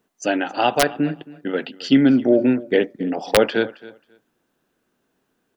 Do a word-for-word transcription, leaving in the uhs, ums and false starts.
Seine Arbeiten über die Kiemenbogen gelten noch heute.